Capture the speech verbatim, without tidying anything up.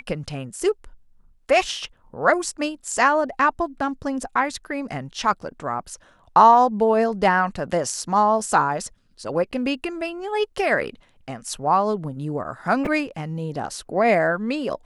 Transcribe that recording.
contains soup, fish, roast meat, salad, apple dumplings, ice cream, and chocolate drops, all boiled down to this small size so it can be conveniently carried and swallowed when you are hungry and need a square meal.